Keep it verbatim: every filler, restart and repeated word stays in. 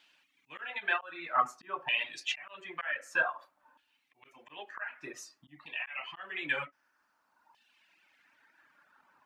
Learning a melody on steel pan is challenging by itself, but with a little practice, you can add a harmony note